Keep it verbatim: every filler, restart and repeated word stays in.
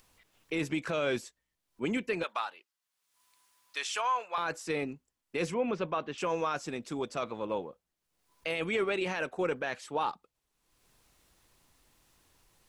is because when you think about it, Deshaun Watson, there's rumors about Deshaun Watson and Tua Tagovailoa, and we already had a quarterback swap.